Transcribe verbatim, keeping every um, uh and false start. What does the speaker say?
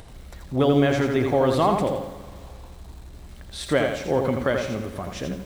We'll measure the horizontal stretch or compression of the function.